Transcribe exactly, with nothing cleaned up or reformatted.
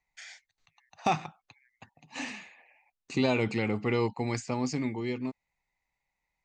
Claro, claro, pero como estamos en un gobierno